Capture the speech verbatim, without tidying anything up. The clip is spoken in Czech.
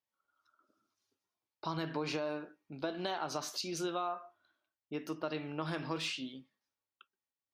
Panebože, ve dne a za střízliva je to tady mnohem horší.